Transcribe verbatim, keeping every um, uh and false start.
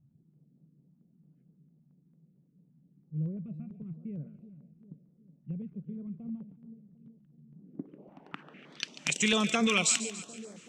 Me lo voy a pasar por las piedras. Ya veis que estoy levantando. Estoy levantando las...